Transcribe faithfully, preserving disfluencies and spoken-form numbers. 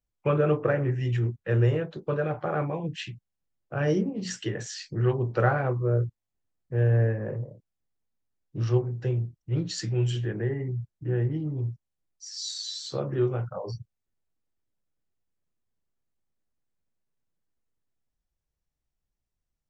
Quando é no Prime Video é lento, quando é na Paramount, aí esquece. O jogo trava, o jogo tem vinte segundos de delay, e aí só Deus na causa.